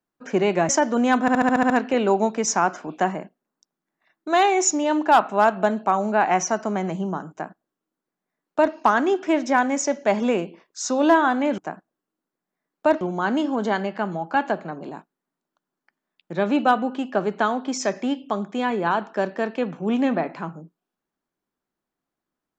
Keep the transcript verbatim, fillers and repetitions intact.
फिरेगा। ऐसा दुनिया भर के लोगों के साथ होता है। मैं इस नियम का अपवाद बन पाऊंगा ऐसा तो मैं नहीं मानता, पर पानी फिर जाने से पहले सोलह आने रुका, पर रूमानी हो जाने का मौका तक न मिला। रवि बाबू की कविताओं की सटीक पंक्तियां याद कर कर के भूलने बैठा हूं।